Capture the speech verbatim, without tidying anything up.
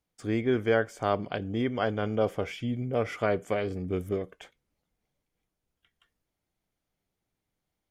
des Regelwerks haben ein Nebeneinander verschiedener Schreibweisen bewirkt.